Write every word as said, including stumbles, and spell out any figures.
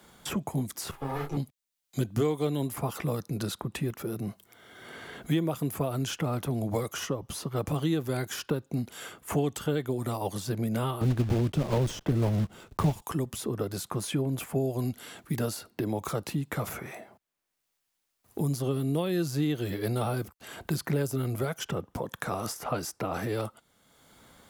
Zukunftsfragen mit Bürgern und Fachleuten diskutiert werden. Wir machen Veranstaltungen, Workshops, Reparierwerkstätten, Vorträge oder auch Seminarangebote, Ausstellungen, Kochclubs oder Diskussionsforen wie das Demokratie-Café. Unsere neue Serie innerhalb des Gläsernen Werkstatt-Podcasts heißt daher